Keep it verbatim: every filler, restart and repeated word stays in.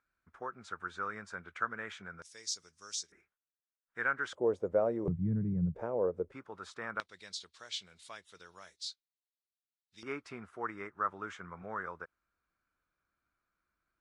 Importance of resilience and determination in the face of adversity. It underscores the value of unity and the power of the people to stand up against oppression and fight for their rights. The eighteen forty-eight Revolution Memorial Day.